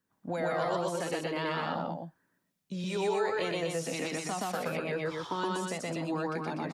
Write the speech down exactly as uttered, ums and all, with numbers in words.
where all of a sudden now you're in this state of suffering and you're constantly working on